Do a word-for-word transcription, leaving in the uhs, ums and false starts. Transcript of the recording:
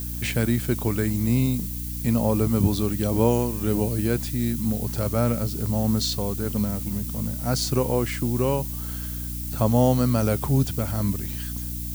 شریف کلینی این عالم بزرگوار روایتی معتبر از امام صادق نقل میکنه. عصر عاشورا تمام ملکوت به هم ریخت.